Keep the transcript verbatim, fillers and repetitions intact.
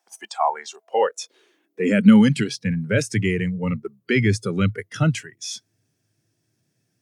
Vitali's reports. They had no interest in investigating one of the biggest Olympic countries.